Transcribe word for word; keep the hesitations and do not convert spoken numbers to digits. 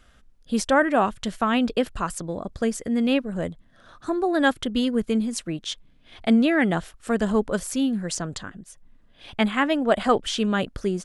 He started off to find, if possible, a place in the neighborhood, humble enough to be within his reach, and near enough for the hope of seeing her sometimes, and having what help she might please